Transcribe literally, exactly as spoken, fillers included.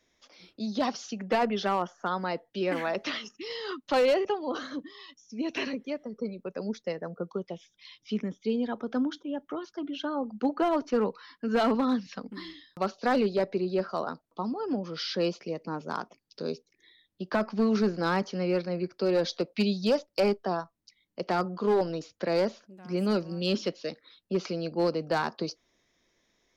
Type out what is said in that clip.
И я всегда бежала самая первая. То есть, поэтому Света-ракета — это не потому, что я там какой-то фитнес-тренер, а потому что я просто бежала к бухгалтеру за авансом. В Австралию я переехала, по-моему, уже шесть лет назад. То есть, и как вы уже знаете, наверное, Виктория, что переезд — это, это огромный стресс, да, длиной в месяцы, если не годы, да. То есть